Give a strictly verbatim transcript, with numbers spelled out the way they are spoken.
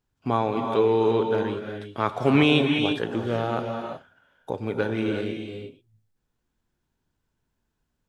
Mau itu dari ah, komik, baca juga komik dari